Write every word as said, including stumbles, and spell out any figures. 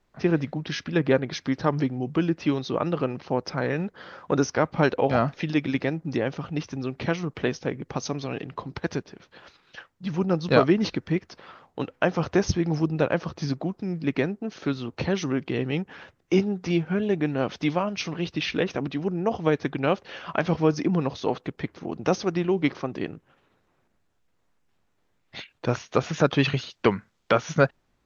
Charaktere, die gute Spieler gerne gespielt haben, wegen Mobility und so anderen Vorteilen. Und es gab halt auch ja. viele Legenden, die einfach nicht in so einen Casual-Playstyle gepasst haben, sondern in Competitive. Die wurden dann super ja. wenig gepickt und einfach deswegen wurden dann einfach diese guten Legenden für so Casual Gaming in die Hölle genervt. Die waren schon richtig schlecht, aber die wurden noch weiter genervt, einfach weil sie immer noch so oft gepickt wurden. Das war die Logik von denen. Das, das ist natürlich richtig dumm. Das ist eine,